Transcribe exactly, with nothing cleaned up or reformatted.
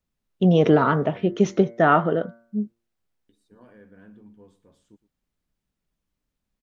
in Irlanda, che, che spettacolo. Bellissimo, è veramente un posto assurdo.